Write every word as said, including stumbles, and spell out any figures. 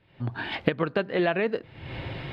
É, portanto, la red